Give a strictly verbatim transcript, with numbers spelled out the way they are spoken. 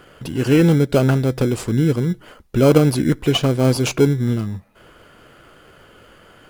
die Irene miteinander telefonieren, plaudern sie üblicherweise stundenlang.